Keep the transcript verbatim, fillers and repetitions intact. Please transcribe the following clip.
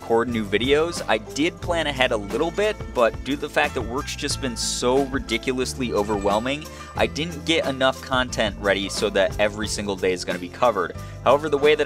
record new videos. I did plan ahead a little bit, but due to the fact that work's just been so ridiculously overwhelming, I didn't get enough content ready so that every single day is going to be covered. However, the way that